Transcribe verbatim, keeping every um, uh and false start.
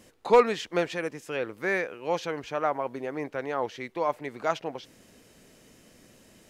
כל ממשלת ישראל וראש הממשלה מר בנימין נתניהו, שאיתו אף נפגשנו בש...